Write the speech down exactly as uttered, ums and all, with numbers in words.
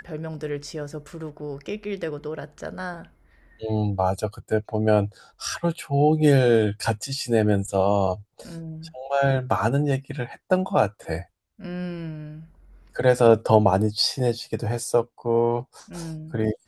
별명들을 지어서 부르고 낄낄대고 놀았잖아. 음, 맞아. 그때 보면 하루 종일 같이 지내면서 음, 정말 많은 얘기를 했던 것 같아. 음, 그래서 더 많이 친해지기도 했었고, 음. 그리고